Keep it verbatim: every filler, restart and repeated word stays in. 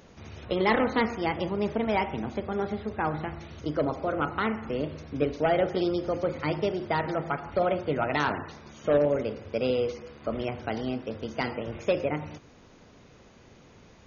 En la rosácea es una enfermedad que no se conoce su causa y como forma parte del cuadro clínico, pues hay que evitar los factores que lo agravan: sol, estrés, comidas calientes, picantes, etcétera.